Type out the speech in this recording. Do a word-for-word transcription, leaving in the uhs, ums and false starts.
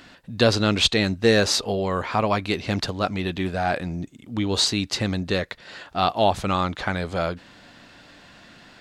doesn't understand this, or how do I get him to let me to do that? And we will see Tim and Dick uh, off and on kind of uh,